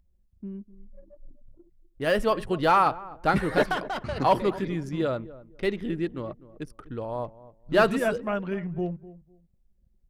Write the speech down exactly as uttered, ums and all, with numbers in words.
Hm. Ja, das ist überhaupt nicht gut. Ja, danke, du kannst mich auch, auch nur kritisieren. Katie kritisiert nur. Ist klar. Ja, das ist erstmal ein Regenbogen.